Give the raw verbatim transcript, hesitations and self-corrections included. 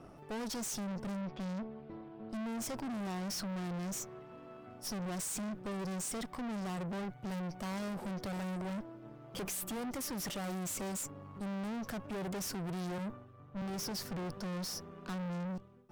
apoya siempre en ti y no en seguridades humanas. Solo así podré ser como el árbol plantado junto al agua, que extiende sus raíces y nunca pierde su brío ni sus frutos. Amén.